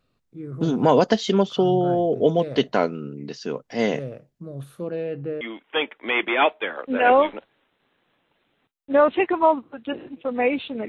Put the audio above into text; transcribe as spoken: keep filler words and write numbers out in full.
いうふううん、まあに私もそ考えてう思ってて、たんですよ。ええ。ええ、もうそれで、You think may be out there that No, we've no, take a moment of information